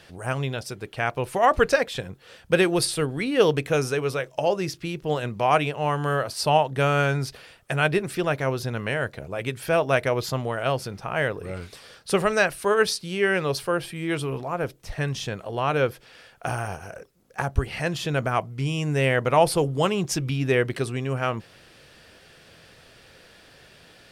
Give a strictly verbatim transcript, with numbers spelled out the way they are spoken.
surrounding us at the Capitol for our protection. But it was surreal because it was like all these people in body armor, assault guns, and I didn't feel like I was in America. Like it felt like I was somewhere else entirely. Right. So from that first year and those first few years, there was a lot of tension, a lot of uh, apprehension about being there, but also wanting to be there because we knew how